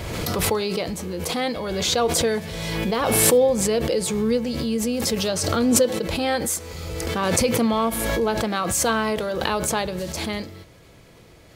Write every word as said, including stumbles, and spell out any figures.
before you get into the tent or the shelter. That full zip is really easy to just unzip the pants, uh, take them off, let them outside or outside of the tent.